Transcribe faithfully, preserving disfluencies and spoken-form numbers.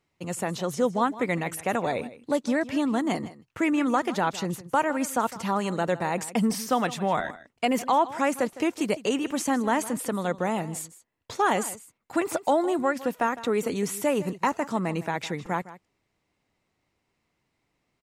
essentials you'll want for your next getaway, like European linen, premium luggage options, buttery soft Italian leather bags, and so much more. And is all priced at fifty to eighty percent less than similar brands. Plus, Quince only works with factories that use safe and ethical manufacturing practices.